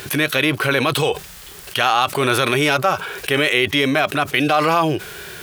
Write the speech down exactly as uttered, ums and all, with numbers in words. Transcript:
اتنے قریب کھڑے مت ہو. کیا آپ کو نظر نہیں آتا کہ میں اے ٹی ایم میں اپنا پن ڈال رہا ہوں؟